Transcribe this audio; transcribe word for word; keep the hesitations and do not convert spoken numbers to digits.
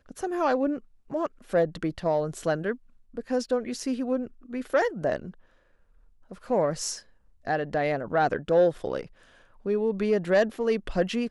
But somehow I wouldn't want Fred to be tall and slender, because don't you see he wouldn't be Fred then? Of course," added Diana rather dolefully, "we will be a dreadfully pudgy,